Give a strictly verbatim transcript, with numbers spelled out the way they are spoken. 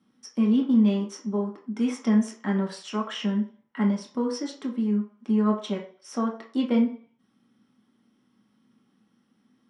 Eliminates both distance and obstruction and exposes to view the object sought even